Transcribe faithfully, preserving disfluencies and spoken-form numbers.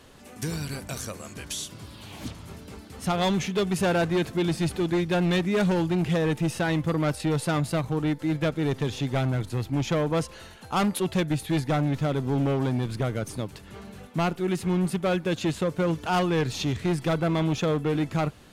და არა ახალ ამბებს. საღამოშვიდობის რადიო თბილისის სტუდიიდან მედია ჰოლდინგ ჰერეთის საინფორმაციო სამსახური პირდაპირ ეთერში განაგრძობს მუშაობას, ამ წუთებისთვის განვითარებულ მოვლენებს გაგაცნობთ. მარტვილის მუნიციპალიტეტში სოფელ ტალერში ხის გადამამუშავებელი